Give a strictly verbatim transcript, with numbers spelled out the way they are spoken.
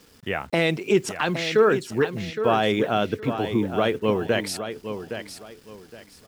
Yeah, and it's yeah. I'm and sure it's, it's written I'm sure by, it's written uh, the people by, who uh, write Lower Decks. Write Lower Decks. Write Lower Decks.